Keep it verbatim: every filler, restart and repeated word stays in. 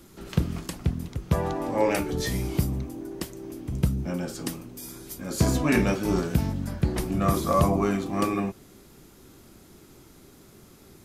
Bon appetit. Now that's the one. Now since we're in the hood, you know, it's always one of them